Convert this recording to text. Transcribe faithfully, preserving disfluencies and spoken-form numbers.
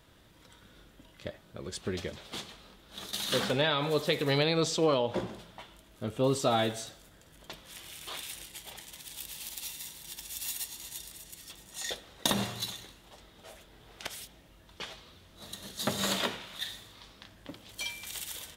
Okay, that looks pretty good. Okay, so now I'm going to take the remaining of the soil and fill the sides.